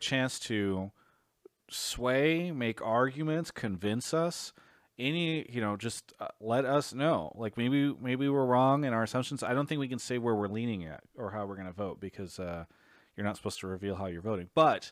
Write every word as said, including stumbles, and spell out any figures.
chance to sway, make arguments, convince us, any, you know, just uh, let us know. Like maybe maybe we're wrong in our assumptions. I don't think we can say where we're leaning at or how we're going to vote because uh, you're not supposed to reveal how you're voting. But